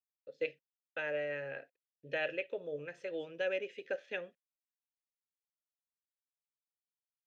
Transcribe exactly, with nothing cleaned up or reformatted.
Entonces, para darle como una segunda verificación,